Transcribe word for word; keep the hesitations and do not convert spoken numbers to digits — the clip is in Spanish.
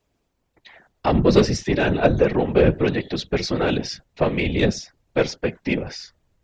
Ambos asistirán al derrumbe de proyectos personales, familias, perspectivas.